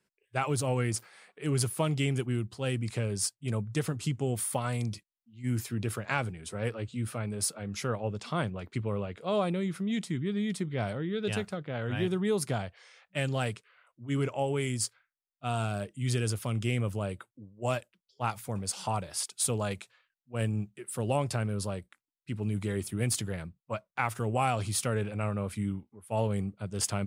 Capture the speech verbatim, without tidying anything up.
that was always, it was a fun game that we would play because, you know, different people find you through different avenues, right? Like you find this, I'm sure, all the time. Like people are like, oh, I know you from YouTube. You're the YouTube guy, or you're the yeah, TikTok guy, or right. you're the Reels guy. And like, we would always uh, use it as a fun game of like, what platform is hottest? So like when, for a long time, it was like, people knew Gary through Instagram, but after a while he started, and I don't know if you were following at this time,